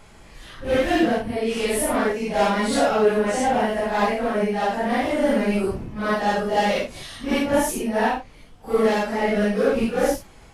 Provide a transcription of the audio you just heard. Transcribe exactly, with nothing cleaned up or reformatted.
ಪ್ರಫುಲ್ ಭಟ್ನಲ್ಲಿ ಕೆಲಸ ಮಾಡುತ್ತಿದ್ದ ಮಂಜು ಅವರು ಮಜಾ ಭಾರತ ಕಾರ್ಯಕ್ರಮದಿಂದ ಕರ್ನಾಟಕದ ಮನೆಗೂ ಮಾತಾಗುತ್ತಾರೆ. ಬಿಗ್ ಬಾಸ್ ಇಂದ ಕೂಡ ಕರೆ ಬಂದು ಬಿಗ್ ಬಾಸ್